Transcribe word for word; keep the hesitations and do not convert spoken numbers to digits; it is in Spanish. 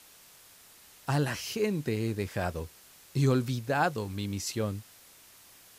A la gente he dejado y olvidado mi misión.